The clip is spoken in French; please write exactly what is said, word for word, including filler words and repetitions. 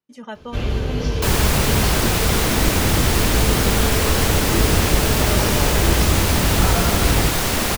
du rapport